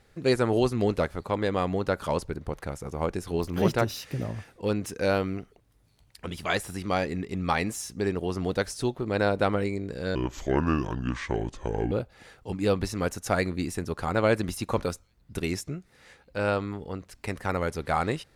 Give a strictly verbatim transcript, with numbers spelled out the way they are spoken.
Jetzt am Rosenmontag. Wir kommen ja immer am Montag raus mit dem Podcast. Also heute ist Rosenmontag. Richtig, genau. Und, ähm, und ich weiß, dass ich mal in, in Mainz mit dem Rosenmontagszug mit meiner damaligen äh, Freundin angeschaut habe, um ihr ein bisschen mal zu zeigen, wie ist denn so Karneval. Sie kommt aus Dresden ähm, und kennt Karneval so gar nicht.